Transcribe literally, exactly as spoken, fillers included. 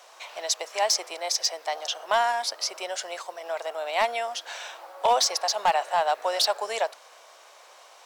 En especial si tienes sesenta años o más, si tienes un hijo menor de nueve años o si estás embarazada, puedes acudir a tu